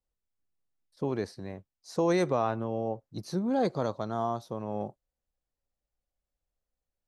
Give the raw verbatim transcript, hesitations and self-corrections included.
そうですね。そういえば、あの、いつぐらいからかな、その、